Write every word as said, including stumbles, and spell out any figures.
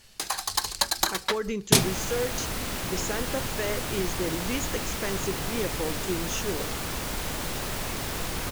According to research, the Santa Fe is the least expensive vehicle to insure.